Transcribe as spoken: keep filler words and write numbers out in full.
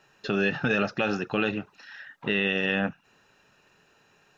de, de las clases de colegio. Eh,